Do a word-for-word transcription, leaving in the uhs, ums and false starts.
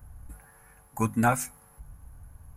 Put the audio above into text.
Goodenough?